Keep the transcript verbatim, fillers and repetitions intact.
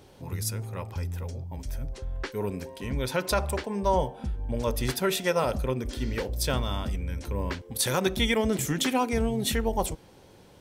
모르겠어요. 그라파이트라고. 아무튼 요런 느낌. 살짝 조금 더 뭔가 디지털 시계다 그런 느낌이 없지 않아 있는 그런, 제가 느끼기로는 줄질하기로는 실버가 좀